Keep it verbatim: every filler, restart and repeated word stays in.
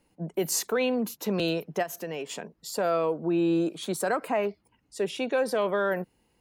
it screamed to me destination. So we, she said, okay. So she goes over and